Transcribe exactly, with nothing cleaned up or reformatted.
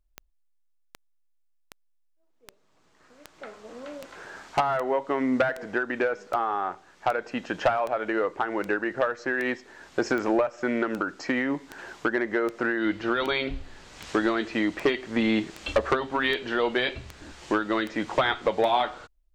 Hi, welcome back to Derby Desk, uh, how to teach a child how to do a Pinewood Derby car series. This is lesson number two. We're going to go through drilling. We're going to pick the appropriate drill bit. We're going to clamp the block